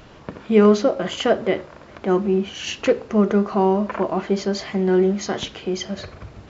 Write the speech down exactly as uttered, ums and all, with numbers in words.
He also assured that there will be strict protocol for officers handling such cases